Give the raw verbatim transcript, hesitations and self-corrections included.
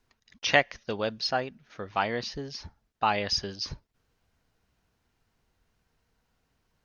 Check the website for viruses, biases.